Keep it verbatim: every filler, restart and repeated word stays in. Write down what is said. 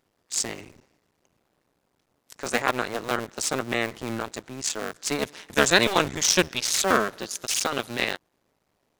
saying. Because they have not yet learned that the Son of Man came not to be served. See, if, if there's anyone who should be served, it's the Son of Man.